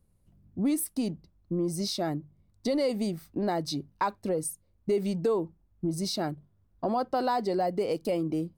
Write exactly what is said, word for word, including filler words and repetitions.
Wizkid (musician), Genevieve Nnaji (actress), Davido (musician), Omotola Jolade Ekinde